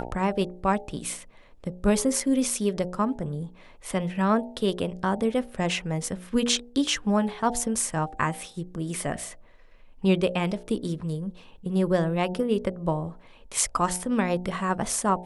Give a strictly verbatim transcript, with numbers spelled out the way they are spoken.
private parties. The persons who received the company send round cake and other refreshments, of which each one helps himself as he pleases. Near the end of the evening, in a well-regulated ball, it is customary to have a sup